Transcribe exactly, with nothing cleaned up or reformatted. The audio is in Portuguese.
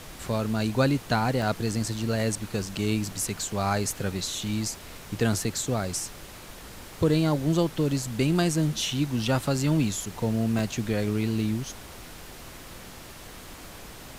de forma igualitária a presença de lésbicas, gays, bissexuais, travestis e transexuais. Porém, alguns autores bem mais antigos já faziam isso, como Matthew Gregory Lewis,